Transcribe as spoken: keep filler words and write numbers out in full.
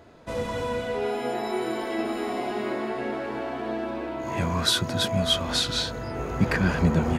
É osso dos meus ossos e carne da minha